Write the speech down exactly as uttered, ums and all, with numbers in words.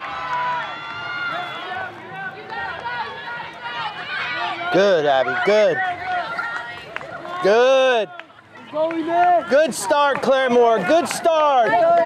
Good, Abby, good. Good. Good start, Claremore. Good start.